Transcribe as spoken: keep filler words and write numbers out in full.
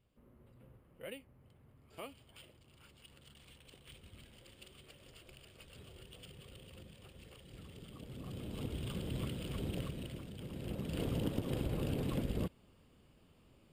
Ready? Huh?